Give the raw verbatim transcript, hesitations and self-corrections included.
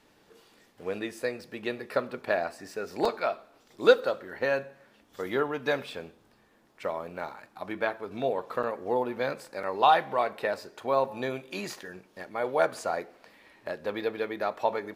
And when these things begin to come to pass, he says, look up, lift up your head, for your redemption drawing nigh. I'll be back with more current world events and our live broadcast at twelve noon Eastern at my website at w w w dot paul begley